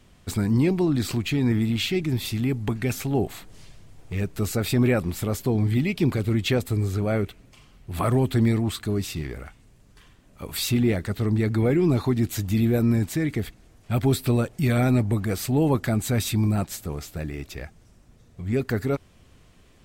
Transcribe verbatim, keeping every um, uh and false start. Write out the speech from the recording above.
Не был ли случайно Верещагин в селе Богослов? Это совсем рядом с Ростовом Великим, который часто называют воротами русского севера. В селе, о котором я говорю, находится деревянная церковь апостола Иоанна Богослова конца семнадцатого столетия. Я как раз